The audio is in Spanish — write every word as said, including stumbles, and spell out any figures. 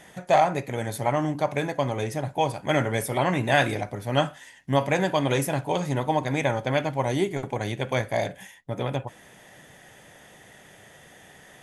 está de que el venezolano nunca aprende cuando le dicen las cosas. Bueno, el venezolano ni nadie, las personas no aprenden cuando le dicen las cosas, sino como que mira, no te metas por allí, que por allí te puedes caer. No te metas por